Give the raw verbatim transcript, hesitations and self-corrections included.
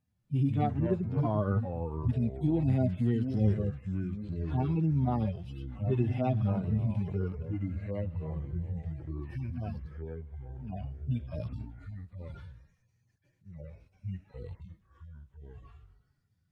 He got rid of the car within two and a half years later. How many miles did it have on it when he deserved it? No, he passed.